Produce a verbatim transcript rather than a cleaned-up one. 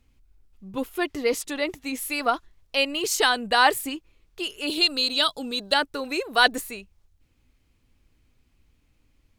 Buffet restaurant ਦੀ ਸੇਵਾ ਇੰਨੀ ਸ਼ਾਨਦਾਰ ਸੀ ਕੀ ਇਹ ਮੇਰੀਆਂ ਉਮੀਦਾਂ ਤੋਂ ਵੀ ਵੱਧ ਸੀ!